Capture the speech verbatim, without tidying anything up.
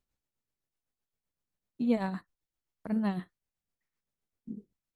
Iya, pernah.